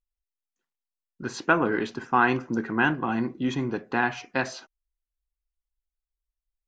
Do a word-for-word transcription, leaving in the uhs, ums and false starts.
The speller is defined from the command line using the dash S.